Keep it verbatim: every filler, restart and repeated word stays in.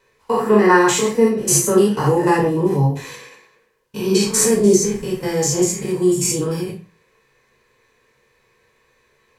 Ochromná šutem pistolí a vulgární mluvou. Jenže poslední zbytky té znecitlivující mlhy